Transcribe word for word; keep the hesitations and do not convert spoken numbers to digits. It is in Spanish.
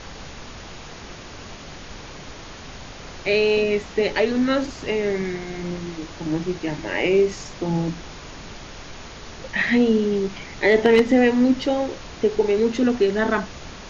Este, hay unos, em, ¿cómo se llama esto? Ay, allá también se ve mucho, se come mucho lo que es la